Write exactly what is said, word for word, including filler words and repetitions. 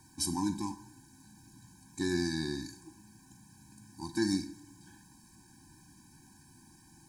Es un momento que Otegi